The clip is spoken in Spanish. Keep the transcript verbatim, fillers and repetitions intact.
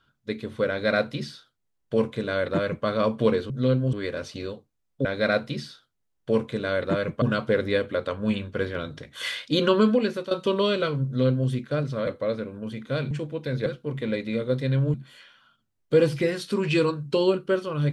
de que fuera gratis, porque la verdad haber pagado por eso lo del museo hubiera sido era gratis, porque la verdad haber pagado una pérdida de plata muy impresionante. Y no me molesta tanto lo de la, lo del musical, ¿sabes? Para hacer un musical, mucho potencial, porque Lady Gaga tiene mucho, pero es que destruyeron todo el personaje